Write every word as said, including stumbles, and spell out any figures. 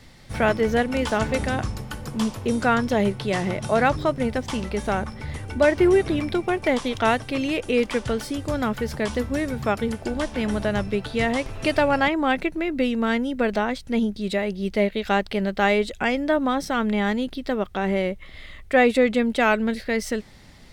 अफराद ज़र में इजाफे का इम्कान जाहिर किया है। और अब खबरें तफसील के साथ। बढ़ती हुई कीमतों पर तहकीकात के लिए ए ट्रिपल सी को नाफिज करते हुए वफाकी हुकूमत ने मुतनब्बे किया है कि तवानाई मार्केट में बेईमानी बर्दाश्त नहीं की जाएगी। तहकीकात के नताइज आइंदा माह सामने आने की तवक्का है। ट्रेजर जिम चार्ल्स का